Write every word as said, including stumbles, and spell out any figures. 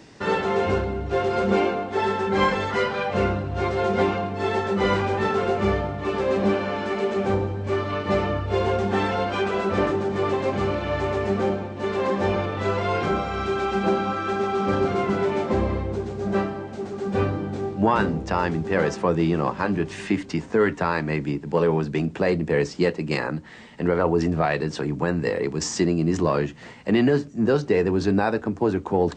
One time in Paris for the, you know, one hundred fifty-third time maybe, the Bolero was being played in Paris yet again, and Ravel was invited, so he went there. He was sitting in his loge. And in those, in those days, there was another composer called